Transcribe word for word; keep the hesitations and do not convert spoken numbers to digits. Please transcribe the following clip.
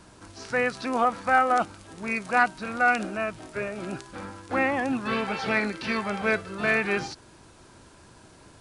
says to her fella, we've got to learn that thing. When Reuben swing the Cuban with the ladies.